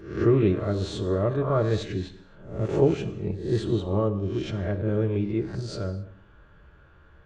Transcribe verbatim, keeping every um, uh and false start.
Truly, I was surrounded by mysteries. Unfortunately, this was one with which I had no immediate concern.